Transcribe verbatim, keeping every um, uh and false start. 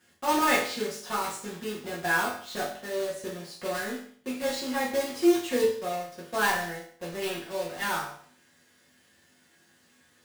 All night she was tossed and beaten about, shelterless in the storm, because she had been too truthful to flatter the vain old owl.